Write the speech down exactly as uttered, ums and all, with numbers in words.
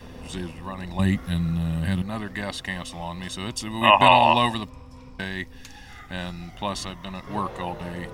He was running late and uh, had another guest cancel on me, so it's we've uh-huh. been all over the day, and plus I've been at work all day.